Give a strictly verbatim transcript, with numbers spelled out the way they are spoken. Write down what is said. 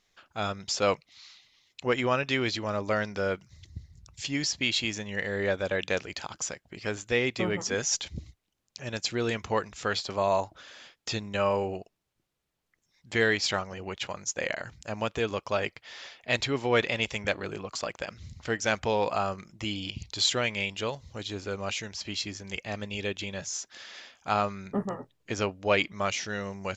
Um, so what you want to do is you want to learn the few species in your area that are deadly toxic because they do Mm-hmm. exist. And it's really important, first of all, to know very strongly which ones they are and what they look like, and to avoid anything that really looks like them. For example, um, the destroying angel, which is a mushroom species in the Amanita genus, um, Mm-hmm. is a white mushroom with